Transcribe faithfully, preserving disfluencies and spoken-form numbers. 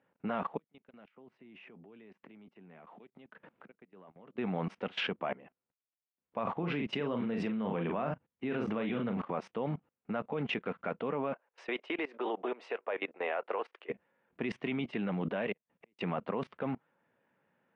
На охотника нашелся еще более стремительный охотник, крокодиломордый монстр с шипами. Похожий телом на земного льва и раздвоенным хвостом, на кончиках которого светились голубым серповидные отростки. При стремительном ударе этим отростком